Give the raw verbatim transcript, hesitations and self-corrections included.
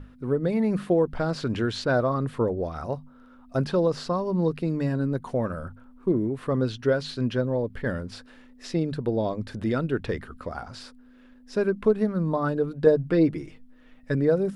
The remaining four passengers sat on for a while, until a solemn-looking man in the corner, who, from his dress and general appearance, seemed to belong to the undertaker class, said it put him in mind of a dead baby, and the other